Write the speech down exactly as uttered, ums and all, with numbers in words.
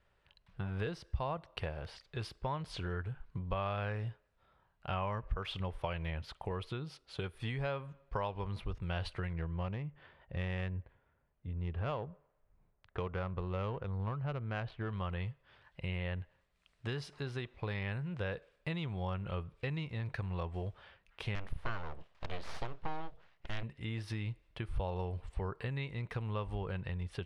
This podcast is sponsored by our personal finance courses. So if you have problems with mastering your money and you need help, go down below and learn how to master your money. And this is a plan that anyone of any income level can follow. It is simple and easy to follow for any income level and any situation.